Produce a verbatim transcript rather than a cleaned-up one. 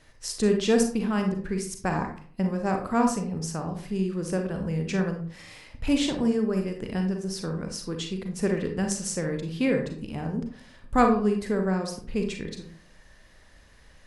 stood just behind the priest's back, and without crossing himself, he was evidently a German, patiently awaited the end of the service, which he considered it necessary to hear to the end, probably to arouse the patriotism